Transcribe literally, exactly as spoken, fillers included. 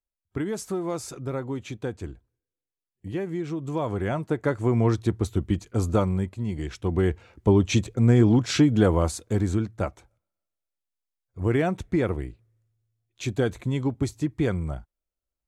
Приветствую вас, дорогой читатель. Я вижу два варианта, как вы можете поступить с данной книгой, чтобы получить наилучший для вас результат. Вариант первый. Читать книгу постепенно.